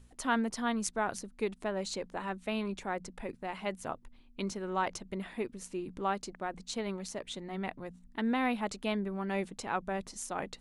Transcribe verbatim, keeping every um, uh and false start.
a time the tiny sprouts of good fellowship that have vainly tried to poke their heads up into the light had been hopelessly blighted by the chilling reception they met with, and Mary had again been won over to Alberta's side.